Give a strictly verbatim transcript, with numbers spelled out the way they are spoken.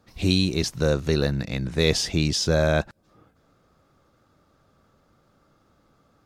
He is the villain in this. He's uh,